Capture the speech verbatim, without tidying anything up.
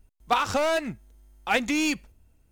Wachen! Ein Dieb!